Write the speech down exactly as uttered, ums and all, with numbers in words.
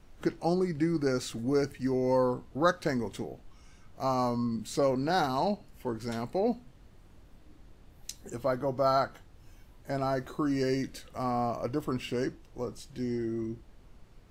You could only do this with your rectangle tool. Um, so now, for example, if I go back and I create uh, a different shape, let's do